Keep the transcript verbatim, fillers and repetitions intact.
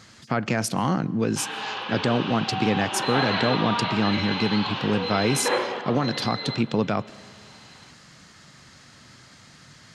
podcast on was, I don't want to be an expert. I don't want to be on here giving people advice. I want to talk to people about